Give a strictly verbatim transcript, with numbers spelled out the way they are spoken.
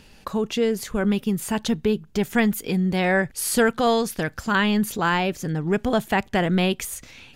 Coaches who are making such a big difference in their circles, their clients' lives, and the ripple effect that it makes.